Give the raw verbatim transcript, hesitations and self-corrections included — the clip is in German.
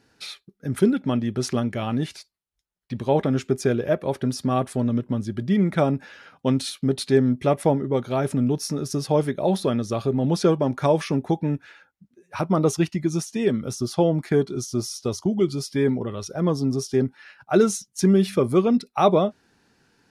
empfindet man die bislang gar nicht. Die braucht eine spezielle App auf dem Smartphone, damit man sie bedienen kann. Und mit dem plattformübergreifenden Nutzen ist es häufig auch so eine Sache. Man muss ja beim Kauf schon gucken, hat man das richtige System? Ist es HomeKit? Ist es das Google-System oder das Amazon-System? Alles ziemlich verwirrend, aber